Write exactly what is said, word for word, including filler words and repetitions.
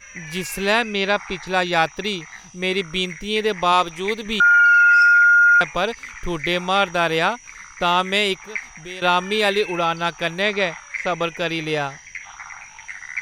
जिसलै मेरा पिछला यात्री मेरी विनतियें दे बावजूद बी पर ठुड्डे मारदा रेहा तां में इक बेरामी आह्‌ली उड़ाना कन्नै गै सबर करी लेआ।